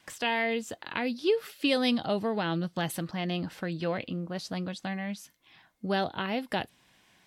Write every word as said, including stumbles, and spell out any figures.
Stars, are you feeling overwhelmed with lesson planning for your English language learners? Well, I've got